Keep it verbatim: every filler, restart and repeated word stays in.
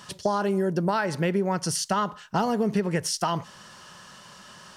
plotting your demise. Maybe he wants to stomp. I don't like when people get stomped